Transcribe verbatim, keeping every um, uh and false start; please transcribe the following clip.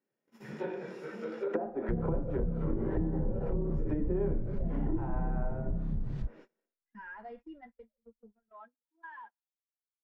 That's a good question. Stay tuned. หาอะไรที่มันเป็นอุณหภูมิร้อนเพราะว่า